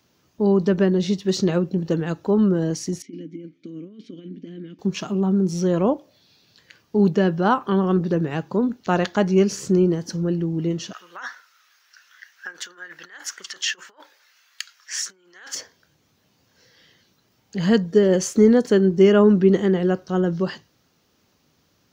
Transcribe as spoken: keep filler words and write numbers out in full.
ودابا انا جيت باش نعاود نبدا معكم السلسله ديال الدروس، وغنبداها معكم ان شاء الله من الزيرو. ودابا انا غنبدا معكم الطريقه ديال السنينات هما الاولين ان شاء الله. هانتوما البنات كيف تتشوفوا السنينات، هاد السنينات نديرهم بناء على طلب واحد